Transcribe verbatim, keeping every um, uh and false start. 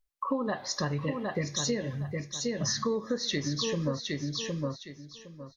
Call-up study, Call-up study, Deb Zero, Deb Zero, a school for students from students from students from